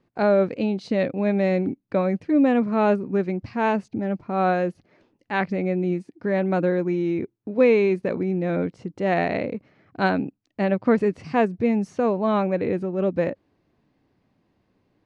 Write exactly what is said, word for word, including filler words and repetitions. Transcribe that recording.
of ancient women going through menopause, living past menopause, acting in these grandmotherly ways that we know today. Um, and of course, it has been so long that it is a little bit